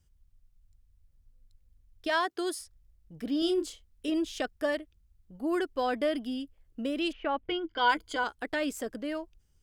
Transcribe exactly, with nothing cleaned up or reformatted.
क्या तुस ग्रीन्ज इन शक्कर, गुड़ पौडर गी मेरी शापिंग कार्ट चा हटाई सकदे ओ